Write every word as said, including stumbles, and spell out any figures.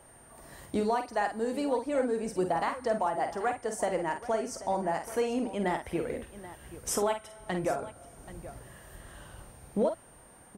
You liked that movie? Well, here are movies with that actor, by that director, set in that place, on that theme, in that period. Select and go. What